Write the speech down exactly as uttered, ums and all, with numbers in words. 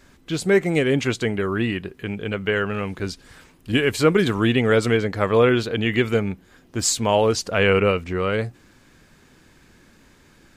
just making it interesting to read in, in a bare minimum. Because if somebody's reading resumes and cover letters and you give them the smallest iota of joy,